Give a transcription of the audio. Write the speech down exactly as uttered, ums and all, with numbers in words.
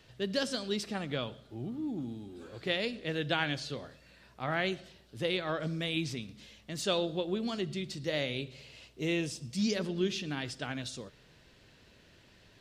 that doesn't at least kind of go, ooh, okay, at a dinosaur, all right? They are amazing. And so what we want to do today is de-evolutionize dinosaurs.